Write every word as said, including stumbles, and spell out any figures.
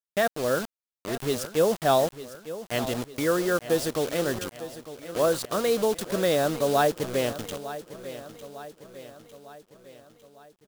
Kepler, with his ill health and inferior physical energy, was unable to command the like advantages.